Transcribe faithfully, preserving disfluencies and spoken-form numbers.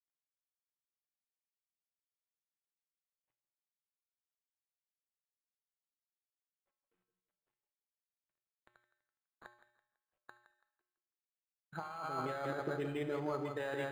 हाँ भैया, मैं तो दिल्ली में हूँ, अभी तैयारी